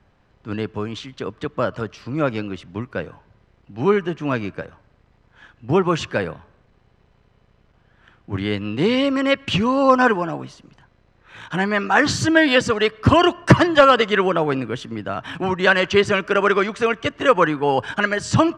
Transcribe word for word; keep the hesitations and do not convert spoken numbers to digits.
눈에 보이는 실제 업적보다 더 중요하게 한 것이 뭘까요? 무엇을 더 중요하게 할까요? 뭘 보실까요? 우리의 내면의 변화를 원하고 있습니다. 하나님의 말씀에 의해서 우리 거룩한 자가 되기를 원하고 있는 것입니다. 우리 안에 죄성을 끌어버리고 육성을 깨뜨려버리고 하나님의 성